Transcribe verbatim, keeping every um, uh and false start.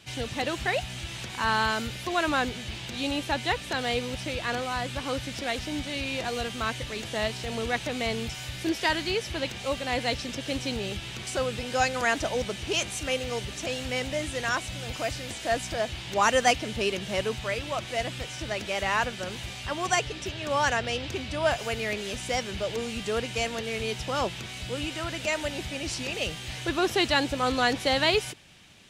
Pedal free. Um, for one of my uni subjects, I'm able to analyse the whole situation, do a lot of market research, and we'll recommend some strategies for the organisation to continue. So we've been going around to all the pits, meeting all the team members and asking them questions as to why do they compete in pedal free, what benefits do they get out of them, and will they continue on? I mean, you can do it when you're in year seven, but will you do it again when you're in year twelve? Will you do it again when you finish uni? We've also done some online surveys.